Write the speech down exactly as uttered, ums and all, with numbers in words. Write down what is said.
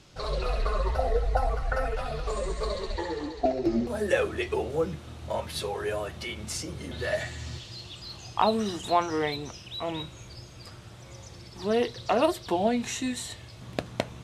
Hello, little one. I'm sorry I didn't see you there. I was wondering, um, wait, are those bowling shoes?